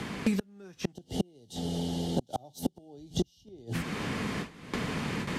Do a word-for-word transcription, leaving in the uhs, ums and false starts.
The merchant appeared and asked the boy to share.